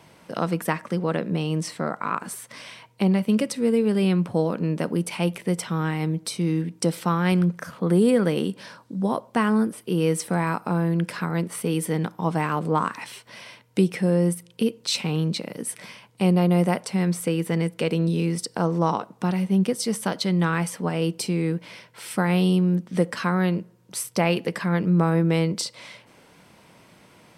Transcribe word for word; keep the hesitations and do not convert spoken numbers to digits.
of exactly what it means for us. And I think it's really, really important that we take the time to define clearly what balance is for our own current season of our life, because it changes. And I know that term season is getting used a lot, but I think it's just such a nice way to frame the current state, the current moment,